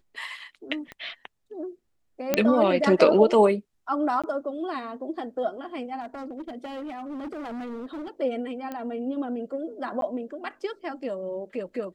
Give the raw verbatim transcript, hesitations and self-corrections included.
Cái Đúng tôi rồi, thần tượng của tôi. Ông đó tôi cũng là cũng thần tượng đó, thành ra là tôi cũng sẽ chơi theo. Nói chung là mình không có tiền thành ra là mình, nhưng mà mình cũng giả bộ mình cũng bắt chước theo kiểu kiểu kiểu